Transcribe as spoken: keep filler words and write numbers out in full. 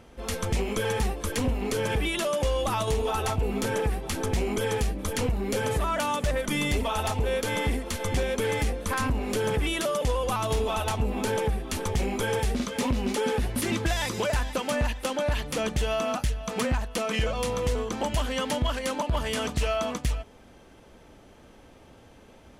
Mumbe, mumbe, below wow, bala mumbe, mumbe, mumbe, soro baby, bala baby, baby, mumbe, below wow, bala mumbe, mumbe, mumbe. See black, moya to moya to moya to ja, moya to yo, mama ya mama ya mama ya ja.